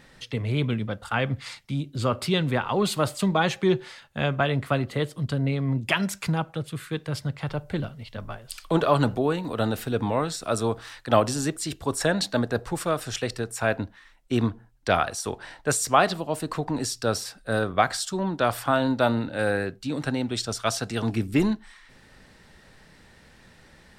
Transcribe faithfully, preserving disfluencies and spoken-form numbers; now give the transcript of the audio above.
Stimmhebel übertreiben, die sortieren wir aus, was zum Beispiel äh, bei den Qualitätsunternehmen ganz knapp dazu führt, dass eine Caterpillar nicht dabei ist. Und auch eine Boeing oder eine Philip Morris, also genau diese siebzig Prozent, damit der Puffer für schlechte Zeiten eben da ist. So. Das Zweite, worauf wir gucken, ist das äh, Wachstum. Da fallen dann äh, die Unternehmen durch das Raster, deren Gewinn